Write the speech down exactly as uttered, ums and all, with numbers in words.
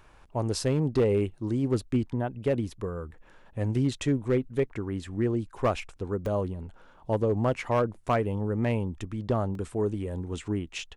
On the same day, Lee was beaten at Gettysburg, and these two great victories really crushed the rebellion, although much hard fighting remained to be done before the end was reached.